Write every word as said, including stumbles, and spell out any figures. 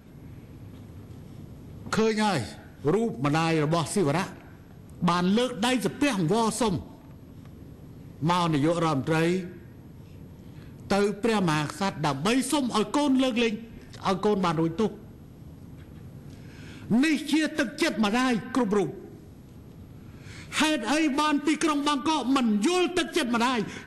เคยไงรูปมาได้ระบอบสิวระบานเลิกได้จะเปี้ยงวอส้มมาในโยรอมใจเตยเปรี้ยมากสัตว์ดับใบส้มเอาโกนเลิกเล็งเอาโกนบานโดยตุกนี่เชี่ยตึกเจ็บมาได้กรุบรุบเหตุไอ้บานตีกรงบางก็มันโยลตึกเจ็บมาได้